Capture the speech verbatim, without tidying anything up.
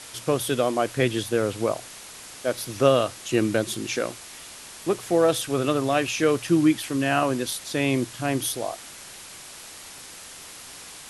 It's posted on my pages there as well. That's The Jim Benson Show. Look for us with another live show two weeks from now in this same time slot.